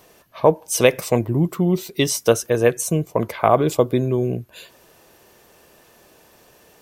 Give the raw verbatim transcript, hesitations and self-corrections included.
Hauptzweck von Bluetooth ist das Ersetzen von Kabelverbindungen.